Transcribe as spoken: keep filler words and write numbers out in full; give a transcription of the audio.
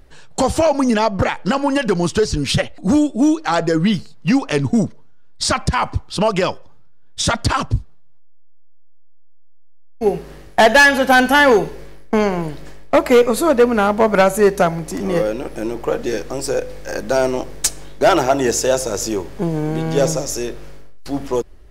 Kofo mu nyina bra na munye demonstration hwe. Who who are the we? You and who? Shut up, small girl. Shut up. Oh, a dance with Antayo. Hmm. Okay, also dem na abo bra say tamuti ni. No, no crowd there. Answer dan no. Ghana ha na yesi asase o. Bi asase full pro